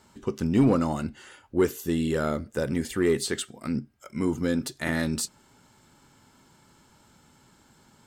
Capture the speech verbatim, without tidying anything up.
put the new one on with the uh, that new three eight six one movement, and